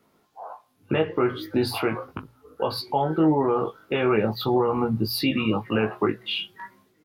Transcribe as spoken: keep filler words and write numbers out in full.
Lethbridge District was all the rural area surrounding the city of Lethbridge.